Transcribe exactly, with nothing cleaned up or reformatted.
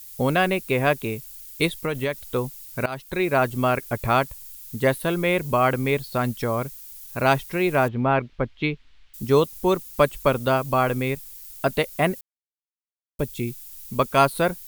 ਉਨ੍ਹਾਂ ਨੇ ਕਿਹਾ ਕਿ ਇਸ ਪ੍ਰੋਜੈਕਟ ਤੋਂ ਰਾਸ਼ਟਰੀ ਰਾਜਮਾਰਗ ਅਠਾਹਠ, ਜੈਸਲਮੇਰ ਬਾੜਮੇਰ ਸਾਂਚੌਰ, ਰਾਸ਼ਟਰੀ ਰਾਜਮਾਰਗ ਪੱਚੀ, ਜੋਧਪੁਰ ਪਚਪਰਦਾ ਬਾੜਮੇਰ ਅਤੇ ਐਨ ਪੱਚੀ, ਬਕਾਸਰ